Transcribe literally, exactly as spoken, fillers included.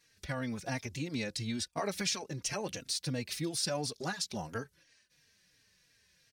pairing with academia to use artificial intelligence to make fuel cells last longer,